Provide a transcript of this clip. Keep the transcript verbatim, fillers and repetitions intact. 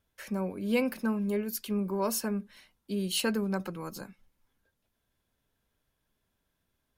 Pchnął, jęknął nieludzkim głosem i siadł na podłodze.